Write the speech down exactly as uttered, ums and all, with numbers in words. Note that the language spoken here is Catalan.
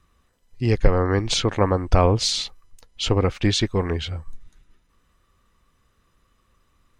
I acabaments ornamentals sobre fris i cornisa.